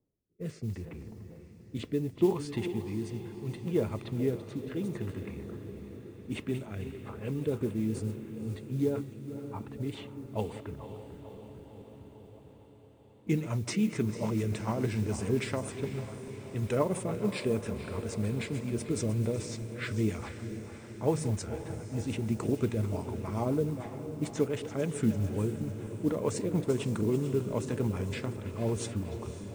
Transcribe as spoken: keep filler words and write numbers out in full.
Essen gegeben. Ich bin durstig gewesen und ihr habt mir zu trinken gegeben. Ich bin ein Fremder gewesen und ihr habt mich aufgenommen. In antiken orientalischen Gesellschaften, in Dörfern und Städten gab es Menschen, die es besonders schwer hatten. Außenseiter, die sich in die Gruppe der Normalen nicht so recht einfügen wollten oder aus irgendwelchen Gründen aus der Gemeinschaft rausflogen.